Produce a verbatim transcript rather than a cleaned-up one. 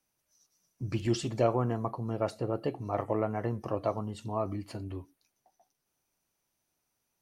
Biluzik dagoen emakume gazte batek margolanaren protagonismoa biltzen du.